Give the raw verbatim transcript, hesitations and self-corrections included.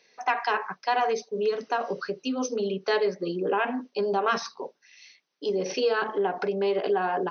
ataca a cara descubierta objetivos militares de Irán en Damasco. Y decía la, primera, la, la